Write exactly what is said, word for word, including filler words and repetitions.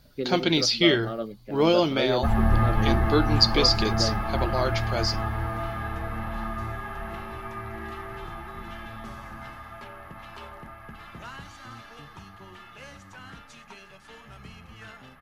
Companies here, Royal Mail and Burton's Biscuits, have a large presence.